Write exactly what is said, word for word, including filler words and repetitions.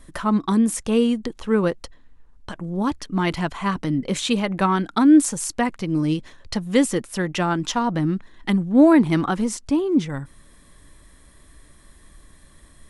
come unscathed through it. But what might have happened if she had gone unsuspectingly to visit Sir John Chobham and warn him of his danger?